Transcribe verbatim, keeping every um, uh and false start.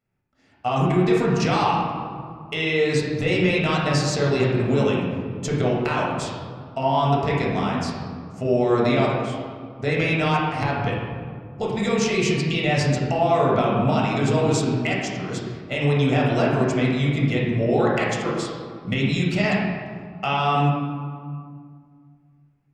uh, who do a different job, is they may not necessarily have been willing to go out on the picket lines for the others. They may not have been. Look, negotiations in essence are about money. There's always some extras, and when you have leverage, maybe you can get more extras. Maybe you can. Um,